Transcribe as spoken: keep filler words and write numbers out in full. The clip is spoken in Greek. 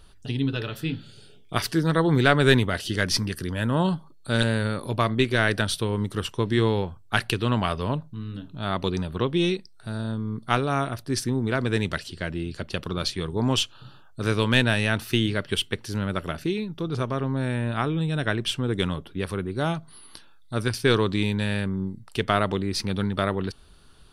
Θα γίνει μεταγραφή. Αυτή την ώρα που μιλάμε δεν υπάρχει κάτι συγκεκριμένο. Ε, ο Παμπίκα ήταν στο μικροσκόπιο αρκετών ομάδων ναι. από την Ευρώπη, ε, αλλά αυτή τη στιγμή που μιλάμε δεν υπάρχει κάτι, κάποια πρόταση, Γιώργο. Όμως, δεδομένα, εάν φύγει κάποιος παίκτης με μεταγραφή, τότε θα πάρουμε άλλον για να καλύψουμε το κενό του. Διαφορετικά, δεν θεωρώ ότι είναι και πάρα πολύ συγκεντρώνει πάρα πολλές